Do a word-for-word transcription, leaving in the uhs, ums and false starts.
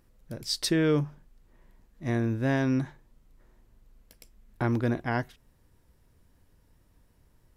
That's two. And then I'm going to act